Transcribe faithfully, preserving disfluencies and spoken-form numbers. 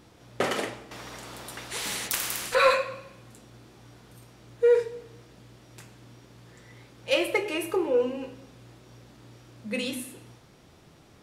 Este que es como un gris